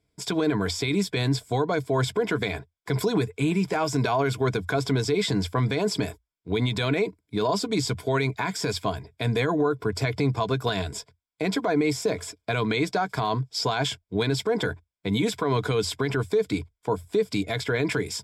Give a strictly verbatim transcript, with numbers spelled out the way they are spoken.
to win a Mercedes-Benz four by four Sprinter van, complete with eighty thousand dollars worth of customizations from VanSmith. When you donate, you'll also be supporting Access Fund and their work protecting public lands. Enter by May sixth at omaze.com slash win a Sprinter and use promo code Sprinter fifty for fifty extra entries.